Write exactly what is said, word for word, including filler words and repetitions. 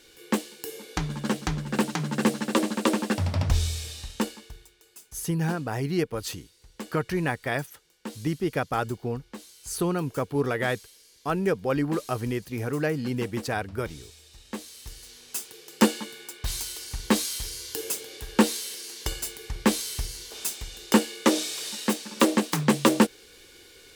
Sinha बाहिरिएपछि Katrina Kaif, Deepika Padukone, Sonam Kapoor लगायत अन्य Bollywood अभिनेत्रीहरूलाई लिने विचार गरियो।